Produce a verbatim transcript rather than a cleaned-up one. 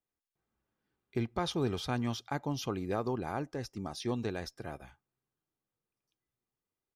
El paso de los años ha consolidado la alta estimación de La Estrada.